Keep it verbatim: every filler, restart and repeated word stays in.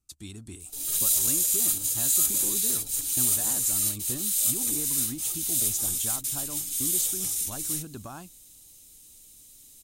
It's B two B. But LinkedIn has the people who do. And with ads on LinkedIn, you'll be able to reach people based on job title, industry, likelihood to buy,